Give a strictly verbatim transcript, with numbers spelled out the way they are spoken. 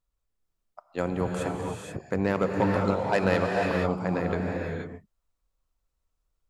ย้อนยุคใช่ไหมเป็นแนวแบบพวกกำลังภายในแบบกำลังภายในด้วย